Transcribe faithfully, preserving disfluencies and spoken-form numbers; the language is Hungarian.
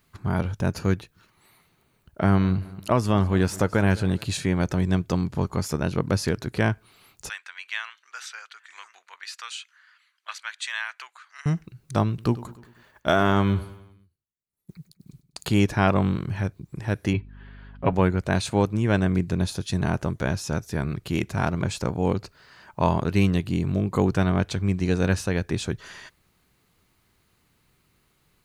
már. Tehát, hogy um, az van, hogy azt a karácsonyi kisfilmet, amit nem tudom, a podcast adásban beszéltük el. Szerintem igen. Beszéltük. Logbookban biztos. Azt megcsináltuk. Hm? Damtuk. Um, Két-három het, heti abolygotás volt. Nyilván nem minden este csináltam, persze, hát ilyen két-három este volt a lényegi munka után, mert csak mindig ez a reszegetés, hogy